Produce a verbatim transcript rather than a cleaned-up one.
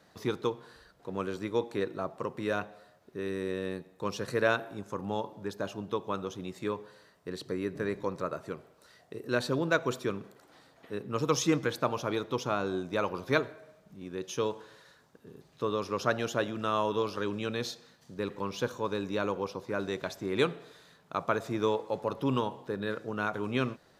Es cierto, como les digo, que la propia eh, consejera informó de este asunto cuando se inició el expediente de contratación. Eh, la segunda cuestión. Eh, nosotros siempre estamos abiertos al diálogo social y, de hecho, eh, todos los años hay una o dos reuniones del Consejo del Diálogo Social de Castilla y León. Ha parecido oportuno tener una reunión